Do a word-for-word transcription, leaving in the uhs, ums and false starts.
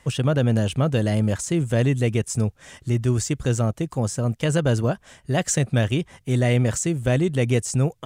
au schéma d'aménagement de la M R C Vallée de la Gatineau. Les dossiers présentés concernent Casabazois, Lac-Sainte-Marie et la M R C Vallée de la Gatineau